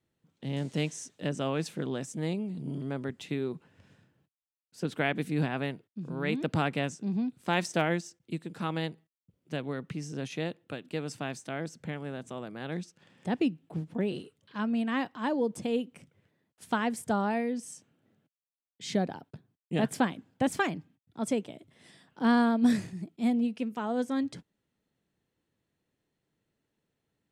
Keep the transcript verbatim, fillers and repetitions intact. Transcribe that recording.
And thanks, as always, for listening. And remember to subscribe if you haven't. Mm-hmm. Rate the podcast. Mm-hmm. Five stars. You can comment that we're pieces of shit, but give us five stars. Apparently, that's all that matters. That'd be great. I mean, I, I will take five stars. Shut up. Yeah. That's fine. That's fine. I'll take it. Um, and you can follow us on Twitter.